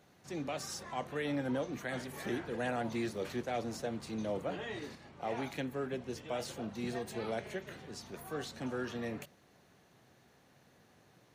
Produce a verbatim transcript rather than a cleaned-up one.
Bus operating in the Milton Transit fleet that ran on diesel, a two thousand seventeen Nova. Uh, we converted this bus from diesel to electric. This is the first conversion in